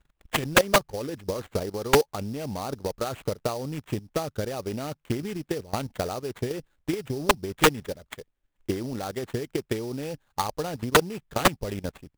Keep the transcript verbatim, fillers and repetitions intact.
ચેન્નઈમાં કોલેજ બસ ડ્રાઈવરો અન્ય માર્ગ વપરાશકર્તાઓની ચિંતા કર્યા વિના કેવી રીતે વાહન ચલાવે છે તે જોવું બેચેનીજનક છે. એવું લાગે છે કે તેઓને આપણા જીવનની કાંઈ પડી નથી.